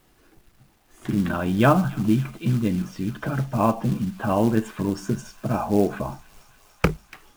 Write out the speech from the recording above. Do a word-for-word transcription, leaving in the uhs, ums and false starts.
Sinaia liegt in den Südkarpaten im Tal des Flusses Prahova.